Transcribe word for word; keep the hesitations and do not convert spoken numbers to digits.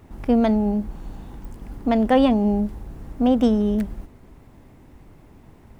คือมันมันก็ยังไม่ดี